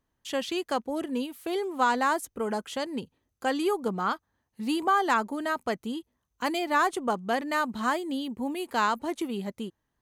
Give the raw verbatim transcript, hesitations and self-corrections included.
શશિ કપૂરની ફિલ્મવાલાઝ પ્રોડક્શનની કલયુગમાં રીમા લાગુના પતિ અને રાજ બબ્બરના ભાઈની ભૂમિકા ભજવી હતી.